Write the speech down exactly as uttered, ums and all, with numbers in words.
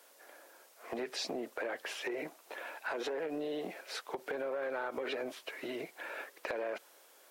vnitřní praxi a řeholní skupinové náboženství, které